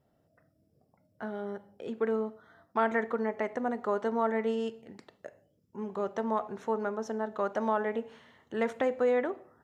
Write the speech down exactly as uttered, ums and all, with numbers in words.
ఆహ్, ఇప్పుడు మాట్లాడుకున్నట్టయితే మనకు Gautam already Gautam four members ఉన్నారు. గౌతమ్ ఆల్రెడీ లెఫ్ట్ అయిపోయాడు.